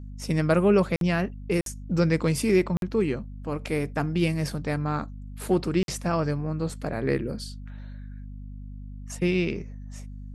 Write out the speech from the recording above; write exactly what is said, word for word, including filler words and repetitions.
Sin embargo, lo genial es donde coincide con el tuyo, porque también es un tema futurista o de mundos paralelos. Sí, sí.